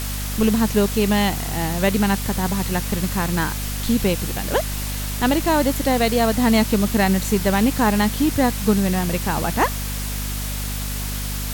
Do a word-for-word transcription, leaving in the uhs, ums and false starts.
මුළු මහත් ලෝකයේම වැඩිමනත් කතා බහට ලක් කරන කාරණා කිහිපයක් පිළිබඳව ඇමරිකාව දෙසට වැඩි අවධානයක් යොමු කරන්නට සිද්ධ වන්නේ කාරණා කිහිපයක් ගොනු වෙනවා ඇමරිකාවට.